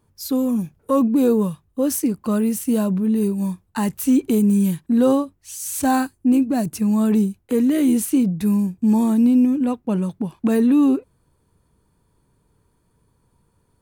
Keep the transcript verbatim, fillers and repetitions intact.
sọ́rùn, ó gbé e wọ̀, ó sì kọrí sí abúlé wọn, àti ènìyàn ló sá nígbà tí wọ́n rí i. Eléyìí sì dùn mọ́ ọ nínú lọ́pọ̀lọpọ̀. Pẹ̀lú